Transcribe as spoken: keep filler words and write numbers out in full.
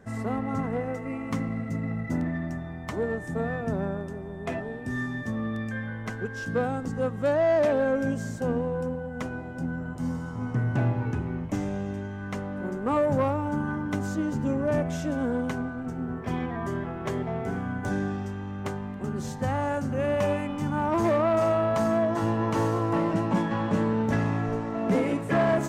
Some are heavy with a thirst which burns the very soul. For no one sees direction when they're standing in a hole. If there's